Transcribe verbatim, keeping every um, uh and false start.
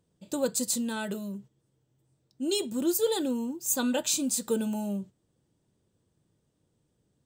ఎత్తువచ్చుచున్నాడు. నీ బురుజులను సంరక్షించుకొనుము.